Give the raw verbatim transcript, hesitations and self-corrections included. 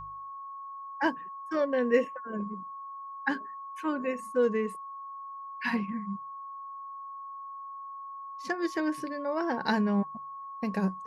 あ、そうなんですそうなんです。あ、そうですそうです。はいはい。しゃぶしゃぶするのは、あの、なんか